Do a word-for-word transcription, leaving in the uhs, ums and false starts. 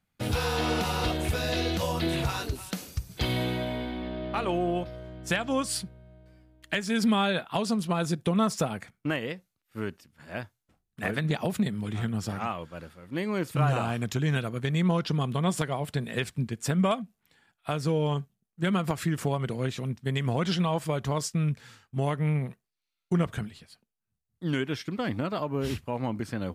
Apfel und Hanf. Hallo. Servus. Es ist mal ausnahmsweise Donnerstag. Nee. Wird, hä? Na, wenn wir aufnehmen, wollte ich ja noch sagen. Ah, bei der Veröffentlichung ist Freitag. Nein, natürlich nicht. Aber wir nehmen heute schon mal am Donnerstag auf, den elften Dezember. Also, wir haben einfach viel vor mit euch. Und wir nehmen heute schon auf, weil Thorsten morgen unabkömmlich ist. Nö, das stimmt eigentlich nicht. Aber ich brauche mal ein bisschen